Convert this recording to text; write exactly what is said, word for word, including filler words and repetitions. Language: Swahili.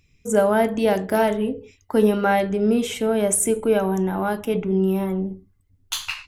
zawadi ya gari kwenye maadhimisho ya siku ya wanawake duniani.